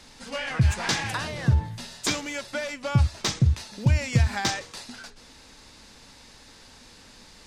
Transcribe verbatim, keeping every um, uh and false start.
Do me a favor, wear your hat.